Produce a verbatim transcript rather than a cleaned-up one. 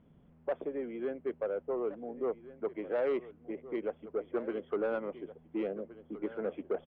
va a ser evidente para todo el mundo lo que ya es, es que la situación venezolana no se sostiene y que es una situación